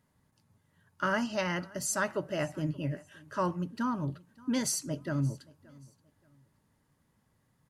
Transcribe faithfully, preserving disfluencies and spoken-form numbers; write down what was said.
I had a psychopath in here called McDonald, Miss McDonald.